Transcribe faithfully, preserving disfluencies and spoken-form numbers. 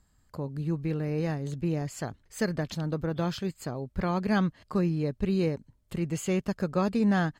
kog jubileja S B S-a. Srdačna dobrodošlica u program koji je prije tridesetak godina